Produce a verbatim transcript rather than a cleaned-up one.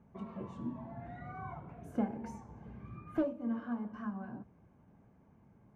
Education, sex, faith in a higher power.